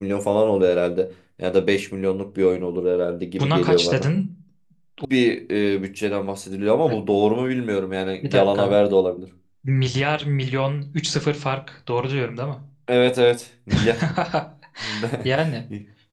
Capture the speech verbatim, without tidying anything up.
milyon falan oluyor herhalde. Ya da beş milyonluk bir oyun olur herhalde gibi Buna geliyor kaç bana. dedin? Bir e, bütçeden bahsediliyor ama bu doğru mu bilmiyorum. Yani Bir yalan dakika. haber de olabilir. Milyar, milyon, üç sıfır fark. Doğru diyorum değil mi? Evet, evet, milyar. Yani.